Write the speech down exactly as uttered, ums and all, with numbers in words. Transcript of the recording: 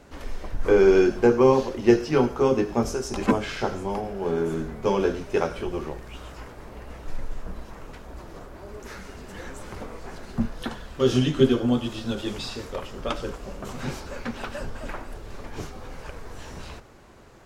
Euh, D'abord, y a-t-il encore des princesses et des princes charmants euh, dans la littérature d'aujourd'hui? Moi, je lis que des romans du dix-neuvième siècle, alors je ne peux pas te répondre.